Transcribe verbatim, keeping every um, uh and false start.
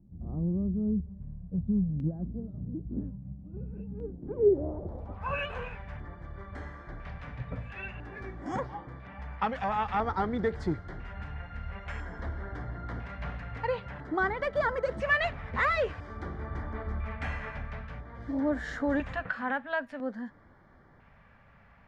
was like, and she's backing up. আমি আমি দেখছি। আরে মানেটা কি আমি দেখছি মানে? এই ওর শরীরটা খারাপ লাগছে বোধহয়।